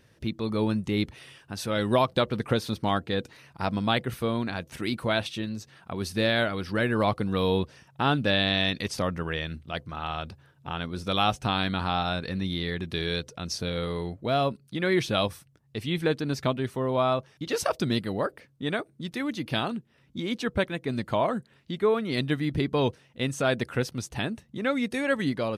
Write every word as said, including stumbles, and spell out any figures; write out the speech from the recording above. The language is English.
people going deep. And so I rocked up to the Christmas market. I had my microphone. I had three questions. I was there. I was ready to rock and roll. And then it started to rain like mad. And it was the last time I had in the year to do it. And so, well, you know yourself. If you've lived in this country for a while, you just have to make it work. You know, you do what you can. You eat your picnic in the car. You go and you interview people inside the Christmas tent. You know, you do whatever you got